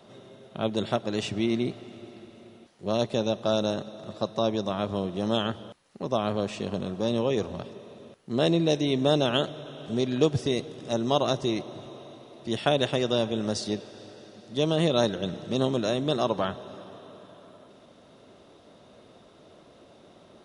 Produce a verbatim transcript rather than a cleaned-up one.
عبد الحق الإشبيلي، وهكذا قال الخطابي ضعفه جماعة وضعفه الشيخ الألباني وغيره. من الذي منع من لبث المرأة في حال حيضها في المسجد؟ جماهير أهل العلم، منهم الأئمة الأربعة.